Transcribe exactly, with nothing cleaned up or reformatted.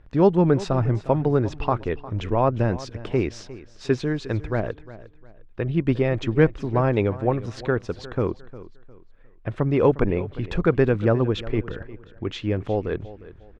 The old woman saw him fumble in his pocket and draw thence a case, scissors, and thread. Then he began to rip the lining of one of the skirts of his coat, and from the opening he took a bit of yellowish paper, which he unfolded.